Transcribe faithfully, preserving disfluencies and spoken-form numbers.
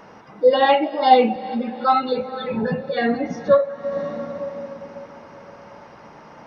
Lead had become liquid. The chemist took